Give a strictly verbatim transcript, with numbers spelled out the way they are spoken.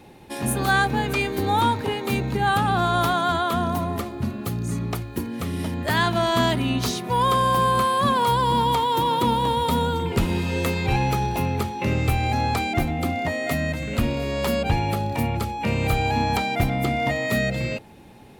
С лапами мокрыми пёс, товарищ мой.